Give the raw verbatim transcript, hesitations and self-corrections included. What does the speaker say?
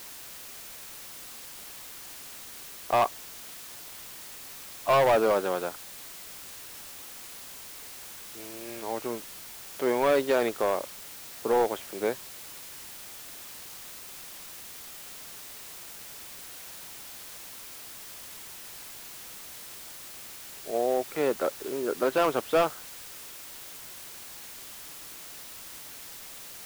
아, 아 맞아 맞아 맞아. 음, 어 좀 또 영화 얘기하니까 보러 가고 싶은데. 오케이, 나 날짜 한번 잡자.